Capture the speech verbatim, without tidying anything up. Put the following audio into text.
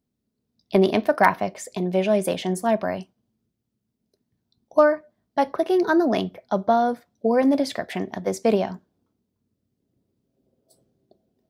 in the Infographics and Visualizations library, or by clicking on the link above or in the description of this video.